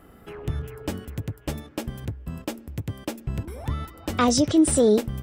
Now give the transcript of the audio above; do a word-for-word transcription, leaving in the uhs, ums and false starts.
As you can see,